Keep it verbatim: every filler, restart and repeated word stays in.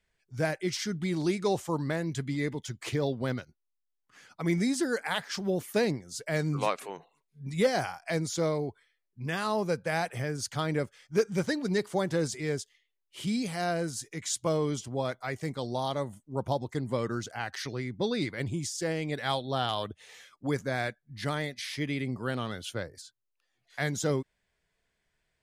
that it should be legal for men to be able to kill women. I mean, these are actual things. And delightful. Yeah. And so now that that has kind of, the, the thing with Nick Fuentes is he has exposed what I think a lot of Republican voters actually believe. And he's saying it out loud with that giant shit-eating grin on his face. And so